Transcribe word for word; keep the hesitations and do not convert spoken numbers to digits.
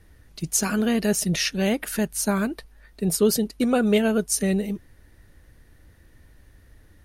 Die Zahnräder sind schräg verzahnt, denn so sind immer mehrere Zähne im